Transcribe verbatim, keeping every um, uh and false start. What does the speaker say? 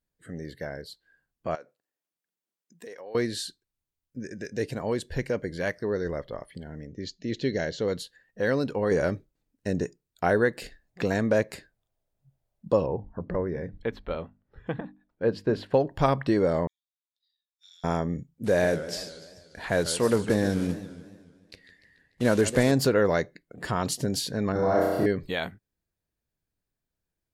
from these guys, but they always they can always pick up exactly where they left off. You know what I mean? These these two guys. So it's Erlend Øye and Eirik Glambek Bo or Boye. It's Bo. It's this folk pop duo um, that has sort of been, you know, there's bands that are like constants in my life. Yeah.